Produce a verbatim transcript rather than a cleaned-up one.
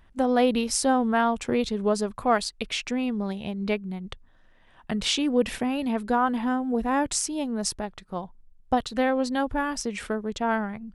The lady so maltreated was of course extremely indignant, and she would fain have gone home without seeing the spectacle, but there was no passage for retiring.